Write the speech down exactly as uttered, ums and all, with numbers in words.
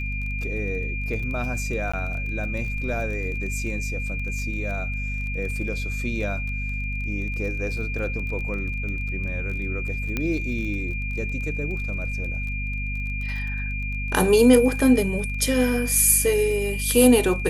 que, que es más hacia la mezcla de, de ciencia, fantasía, eh, filosofía, y que de eso se trata un poco el, el primer libro que escribí. Y, ¿y a ti qué te gusta, Marcela? A mí me gustan de muchos eh, géneros.